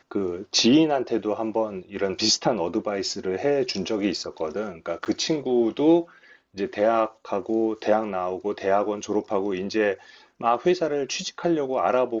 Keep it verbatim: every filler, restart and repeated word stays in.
그 지인한테도 한번 이런 비슷한 어드바이스를 해 준 적이 있었거든. 그러니까 그 친구도 이제 대학하고 대학 나오고 대학원 졸업하고 이제 막 회사를 취직하려고 알아보고